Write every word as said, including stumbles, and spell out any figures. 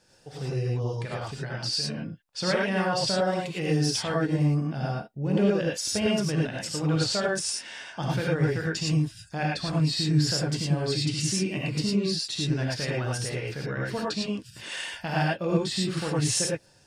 hopefully they will get off the ground soon. So right now, Starlink is targeting a window that spans midnight. So the window starts on February thirteenth at twenty-two seventeen hours U T C and continues to the next day, Wednesday, February fourteenth at oh two forty-six